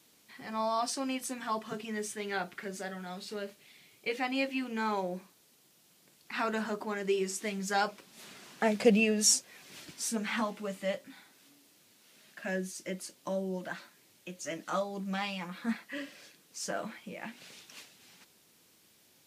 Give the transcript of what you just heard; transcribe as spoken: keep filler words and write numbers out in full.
And I'll also need some help hooking this thing up, because I don't know. So if, if any of you know how to hook one of these things up, I could use some help with it, because it's old. It's an old man. So, yeah.